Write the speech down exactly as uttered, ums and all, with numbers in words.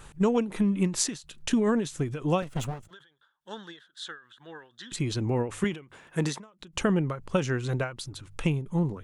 No one can insist too earnestly that life is worth living only if it serves moral duties and moral freedom, and is not determined by pleasures and absence of pain only.